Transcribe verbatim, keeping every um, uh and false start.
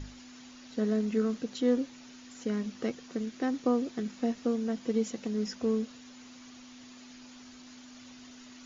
Jalan Jurong Kecil, Sian Teck Tng Temple and Fairfield Methodist Secondary School.